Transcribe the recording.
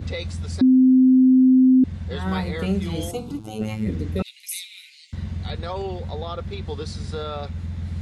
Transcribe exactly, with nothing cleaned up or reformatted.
takes the There's ah, my air entendi. Fuel. Sempre tem, né? I know a lot of people, this is uh